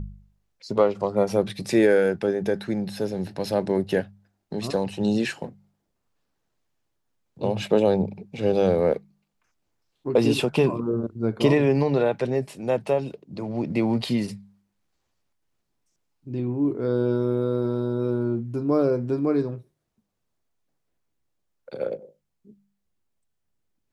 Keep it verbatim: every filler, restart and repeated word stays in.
Je sais pas, je pensais à ça, parce que tu sais, euh, pas des Tatooine, tout ça, ça me fait penser un peu au Caire. Même si c'était Hein? en Tunisie, je crois. Non, je sais pas, j'ai envie de- j'ai envie de- ouais. Ok, Vas-y, sur quel, euh, quel est d'accord. le nom de la planète natale de Wo- des Wookiees? Des où? Euh, Donne-moi, donne-moi les noms. Euh,